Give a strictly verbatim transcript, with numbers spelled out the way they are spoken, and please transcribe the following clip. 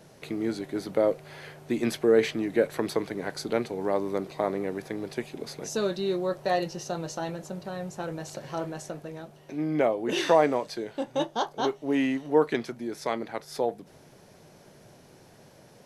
Music is about the inspiration you get from something accidental rather than planning everything meticulously. So do you work that into some assignment sometimes, how to mess how to mess something up? No, we try not to. we, we work into the assignment how to solve the